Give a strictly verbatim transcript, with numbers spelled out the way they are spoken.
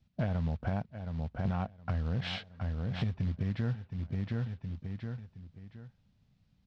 Animal Pat, Animal Pat, not Irish, Irish. Anthony Bajer, Anthony Bajer, Anthony Bajer, Anthony Bajer.